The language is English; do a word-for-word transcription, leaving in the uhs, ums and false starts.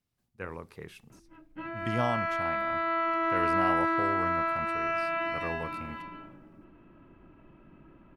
their locations. Beyond China, there is now a whole ring of countries that are looking